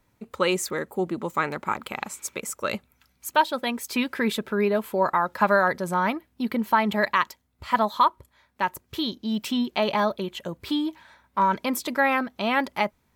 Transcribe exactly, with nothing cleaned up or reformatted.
place where cool people find their podcasts, basically. Special thanks to Carisha Perito for our cover art design. You can find her at Petalhop, that's P E T A L H O P, on Instagram and at